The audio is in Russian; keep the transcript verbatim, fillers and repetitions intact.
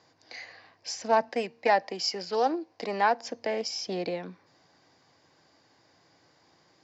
Сваты пятый сезон тринадцатая серия.